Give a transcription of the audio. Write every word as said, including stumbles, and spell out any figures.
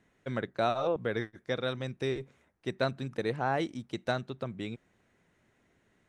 de mercado, ver que realmente qué tanto interés hay y qué tanto también